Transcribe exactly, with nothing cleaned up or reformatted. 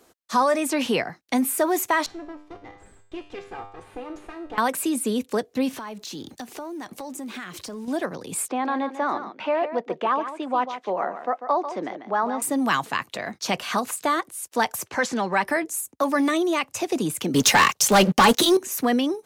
Holidays are here, and so is fashionable fitness. Gift yourself a Samsung Galaxy Z Flip three five G, a phone that folds in half to literally stand on its own. Pair it with the Galaxy Watch four for ultimate wellness and wow factor. Check health stats, flex personal records. Over ninety activities can be tracked, like biking, swimming,